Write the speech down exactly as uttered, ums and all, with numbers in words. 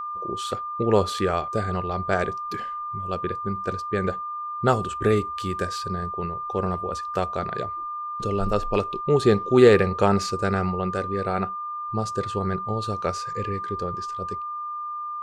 kuussa ulos ja tähän ollaan päädytty. Me ollaan pidetty nyt tällaista pientä nauhoitusbreikkiä tässä näin kun koronavuosi takana ja nyt ollaan taas palattu uusien kujeiden kanssa. Tänään mulla on täällä vieraana Master Suomen osakas rekrytointistrategia